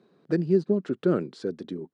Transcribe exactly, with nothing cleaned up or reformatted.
"Then he has not returned," said the Duke.